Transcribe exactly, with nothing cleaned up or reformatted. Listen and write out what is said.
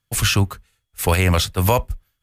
verzoek. Voorheen was het de W A P.